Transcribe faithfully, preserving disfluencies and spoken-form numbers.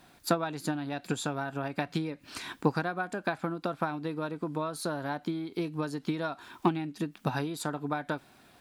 चौवालिस जना यात्रु सवार रहेका थिए। पोखराबाट काठमाडौँतर्फ आउँदै गरेको बस राति एक बजेतिर अनियन्त्रित भई सडकबाट